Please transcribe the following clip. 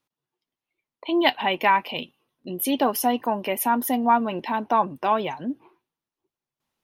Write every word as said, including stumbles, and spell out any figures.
聽日係假期，唔知道西貢嘅三星灣泳灘多唔多人？